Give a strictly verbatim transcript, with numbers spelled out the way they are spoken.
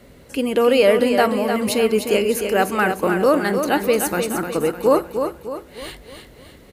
Skin ಇರೋರು ಎರಡರಿಂದ ಮೂರು ನಿಮಿಷ ಈ ರೀತಿಯಾಗಿ ಸ್ಕ್ರಬ್ ಮಾಡಿಕೊಂಡು ನಂತರ ಫೇಸ್ ವಾಶ್ ಮಾಡ್ಕೋಬೇಕು.